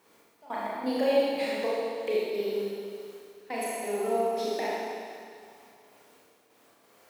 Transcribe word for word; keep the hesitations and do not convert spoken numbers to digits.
ก่อนหน้านี้ก็ยังทำตัวปกติดีใครจะไปรู้ว่าเราคิดแบบนี้